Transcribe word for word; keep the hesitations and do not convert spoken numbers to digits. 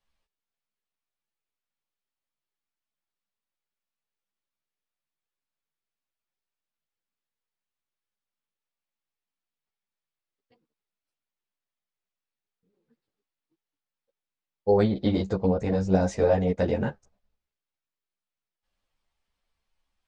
Uy, ¿y tú cómo tienes la ciudadanía italiana?